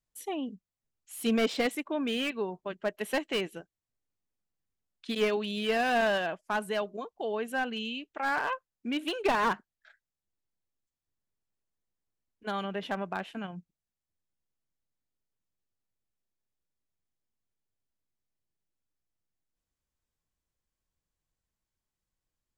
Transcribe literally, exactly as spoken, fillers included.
Sim. Se mexesse comigo, pode, pode ter certeza que eu ia fazer alguma coisa ali pra me vingar. Não, não deixava baixo, não.